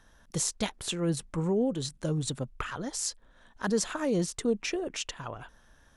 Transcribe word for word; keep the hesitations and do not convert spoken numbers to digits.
The steps are as broad as those of a palace, and as high as to a church tower.